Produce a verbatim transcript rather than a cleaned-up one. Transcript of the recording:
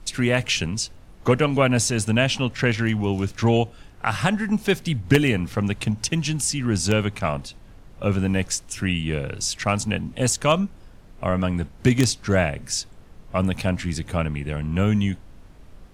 reactions, Godongwana says the National Treasury will withdraw one hundred fifty billion dollars from the contingency reserve account over the next three years. Transnet and Eskom are among the biggest drags on the country's economy. There are no new